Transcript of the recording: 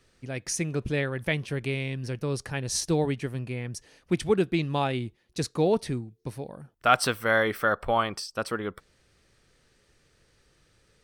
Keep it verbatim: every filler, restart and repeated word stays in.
like single player adventure games or those kind of story driven games, which would have been my just go to before. That's a very fair point. That's a really good point.